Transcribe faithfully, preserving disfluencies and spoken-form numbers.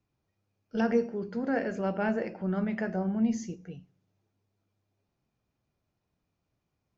L'agricultura és la base econòmica del municipi.